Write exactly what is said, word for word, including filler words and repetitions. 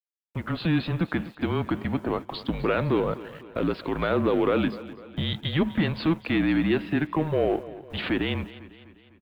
Incluso yo siento que el sistema educativo te va acostumbrando a, a las jornadas laborales. Y, y yo pienso que debería ser como diferente.